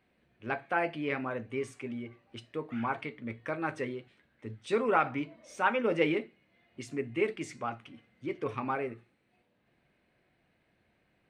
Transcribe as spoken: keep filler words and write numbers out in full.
लगता है कि ये हमारे देश के लिए स्टॉक मार्केट में करना चाहिए, तो ज़रूर आप भी शामिल हो जाइए। इसमें देर किस बात की, ये तो हमारे